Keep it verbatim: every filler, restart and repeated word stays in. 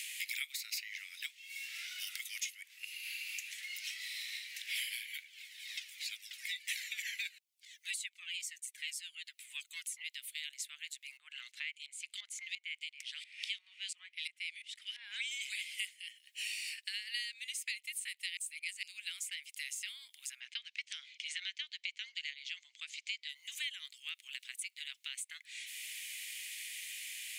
Et grâce à ces gens-là, on peut continuer. Ça va rouler. Monsieur Poirier se dit très heureux de pouvoir continuer d'offrir les soirées du bingo de l'entraide et ainsi continuer d'aider les gens qui en ont besoin. Elle était émue, je crois. Hein? Oui. oui. euh, la municipalité de Sainte-Thérèse-des-Gazelles lance l'invitation aux amateurs de pétanque. Les amateurs de pétanque de la région vont profiter d'un nouvel endroit pour la pratique de leur passe-temps.